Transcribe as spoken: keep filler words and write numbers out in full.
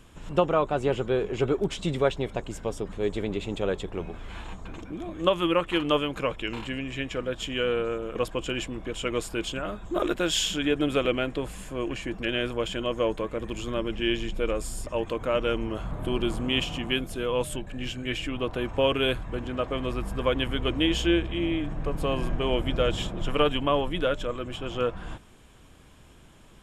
dobra okazja, żeby, żeby uczcić właśnie w taki sposób dziewięćdziesięciolecie klubu. No, nowym rokiem, nowym krokiem. dziewięćdziesięciolecie rozpoczęliśmy pierwszego stycznia, no ale też jednym z elementów uświetnienia jest właśnie nowy autokar. Drużyna będzie jeździć teraz autokarem, który zmieści więcej osób niż mieścił do tej pory. Będzie na pewno zdecydowanie wygodniejszy i to, co było widać, znaczy w radiu mało widać, ale myślę, że